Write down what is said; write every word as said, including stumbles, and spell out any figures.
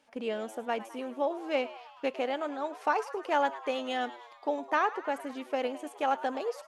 criança vai desenvolver, porque querendo ou não, faz com que ela tenha contato com essas diferenças que ela também